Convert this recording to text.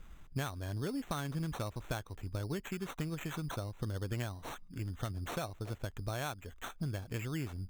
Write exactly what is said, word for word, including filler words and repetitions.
Now man really finds in himself a faculty by which he distinguishes himself from everything else, even from himself as affected by objects, and that is reason,